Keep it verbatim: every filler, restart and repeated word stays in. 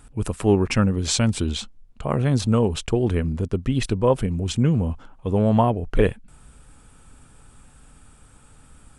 With a full return of his senses, Tarzan's nose told him that the beast above him was Numa of the Wamabo pit.